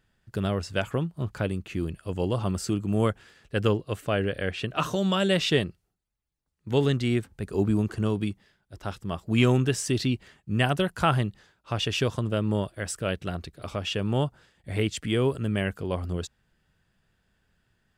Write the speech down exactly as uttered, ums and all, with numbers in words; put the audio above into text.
Ganaras Vechram an Kailin Cún a Vola Hamasúl Gomór ledul a Fire Ershin a Chom Maleshin. Volindív beg Obi-Wan Kenobi a Tachtamach. We own this city. Nader Kahin Hasha Shochan Vemo er Sky Atlantic a Hasha Mo er H B O in America Lornhorst.